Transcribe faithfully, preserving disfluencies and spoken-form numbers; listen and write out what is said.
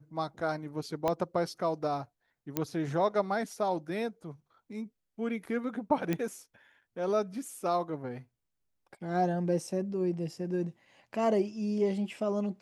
uma carne, você bota para escaldar e você joga mais sal dentro, in- por incrível que pareça, ela dessalga, velho. Caramba, essa é doida, essa é doida. Cara, e a gente falando